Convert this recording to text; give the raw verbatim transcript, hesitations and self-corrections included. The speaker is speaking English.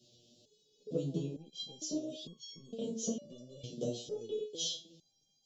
When they reached the saw him free and sat beneath the foliage.